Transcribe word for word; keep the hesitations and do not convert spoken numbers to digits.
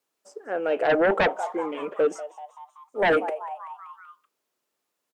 and like I woke up screaming because like